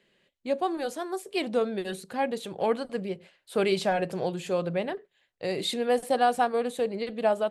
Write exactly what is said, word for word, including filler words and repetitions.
Yapamıyorsan nasıl geri dönmüyorsun kardeşim? Orada da bir soru işaretim oluşuyordu benim. Ee, şimdi mesela sen böyle söyleyince biraz daha